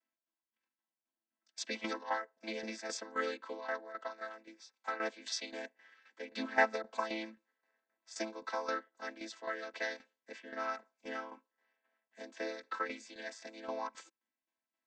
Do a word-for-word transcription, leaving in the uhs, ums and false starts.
Speaking of art, MeUndies has some really cool artwork on their undies. I don't know if you've seen it. They do have their plain, single color undies for you, okay? If you're not, you know, into craziness and you don't want